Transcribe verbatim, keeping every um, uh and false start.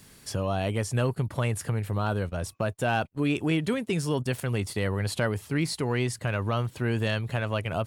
So uh, I guess no complaints coming from either of us. But uh, we, we're doing things a little differently today. We're going to start with three stories, kind of run through them, kind of like an